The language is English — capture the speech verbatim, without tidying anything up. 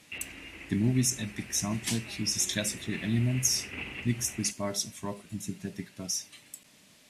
The movie's epic soundtrack uses classical elements mixed with bars of rock and synthetic bass.